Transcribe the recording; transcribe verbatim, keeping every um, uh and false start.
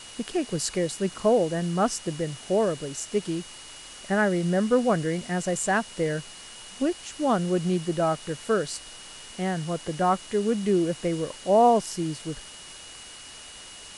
The cake was scarcely cold and must have been horribly sticky, and I remember wondering as I sat there which one would need the doctor first, and what the doctor would do if they were all seized with